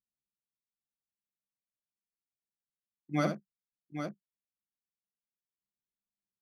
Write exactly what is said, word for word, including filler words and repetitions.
Ouais, ouais.